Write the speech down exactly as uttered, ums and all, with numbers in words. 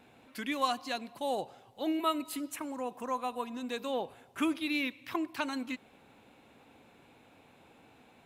두려워하지 않고 엉망진창으로 걸어가고 있는데도 그 길이 평탄한 길,